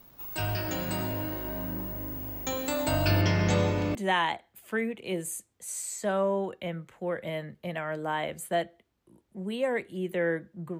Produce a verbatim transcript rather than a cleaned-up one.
That fruit is so important in our lives, that we are either